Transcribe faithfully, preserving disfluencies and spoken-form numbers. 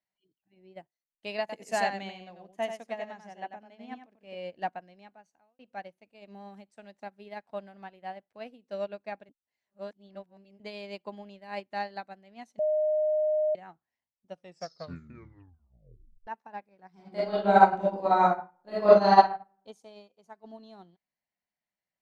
Sí, mi vida. Qué gracioso, o sea, me, me gusta eso que además sea en la pandemia, porque la pandemia ha pasado y parece que hemos hecho nuestras vidas con normalidad después y todo lo que aprendimos y nos de, de comunidad y tal, la pandemia se ha olvidado. Entonces, esas canciones para que la gente vuelva un poco a recordar ese, esa comunión.